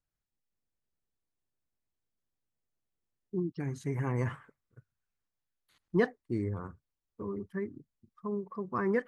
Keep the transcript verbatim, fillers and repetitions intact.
Ôi trời, c hai à? Nhất thì à, tôi thấy không không có ai nhất